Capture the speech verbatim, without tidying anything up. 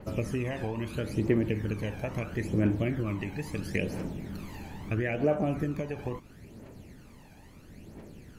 तपस्वी है भुवनेश्वर सिटी में टेम्परेचर था thirty seven point one degree Celsius. अभी अगला पाँच दिन का जो